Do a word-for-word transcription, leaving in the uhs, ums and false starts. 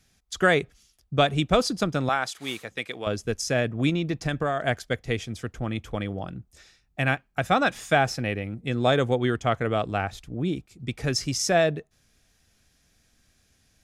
It's great. But he posted something last week, I think it was, that said, we need to temper our expectations for twenty twenty-one. And I, I found that fascinating in light of what we were talking about last week, because he said,